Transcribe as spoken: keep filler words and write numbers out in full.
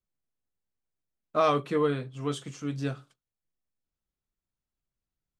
Ah, ok, ouais, je vois ce que tu veux dire.